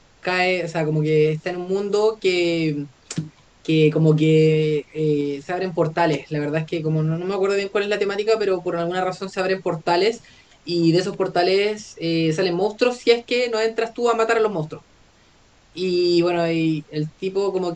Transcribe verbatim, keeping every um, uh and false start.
cae, o sea, como que está en un mundo que, que como que eh, se abren portales. La verdad es que como no, no me acuerdo bien cuál es la temática, pero por alguna razón se abren portales y de esos portales eh, salen monstruos si es que no entras tú a matar a los monstruos. Y bueno, y el tipo como